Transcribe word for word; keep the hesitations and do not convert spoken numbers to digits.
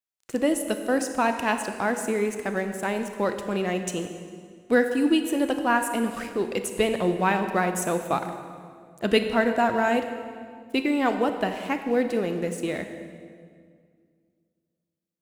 to this, the first podcast of our series covering Science Court twenty nineteen. We're a few weeks into the class and whew, it's been a wild ride so far. A big part of that ride? Figuring out what the heck we're doing this year.